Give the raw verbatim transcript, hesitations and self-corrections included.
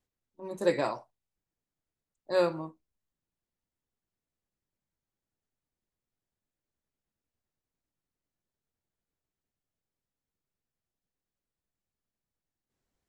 Muito legal. Amo.